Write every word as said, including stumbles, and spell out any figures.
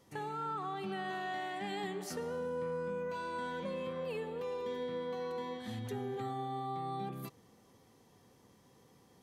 Thailand surrounding you. Do not